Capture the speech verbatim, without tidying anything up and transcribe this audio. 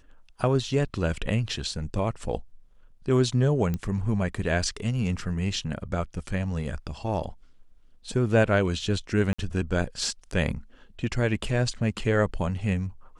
I was yet left anxious and thoughtful. There was no one from whom I could ask any information about the family at the Hall, so that I was just driven to the best thing, to try to cast my care upon him